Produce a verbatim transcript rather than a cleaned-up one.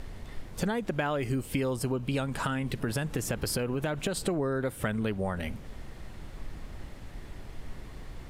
Tonight, the Ballyhoo feels it would be unkind to present this episode without just a word of friendly warning.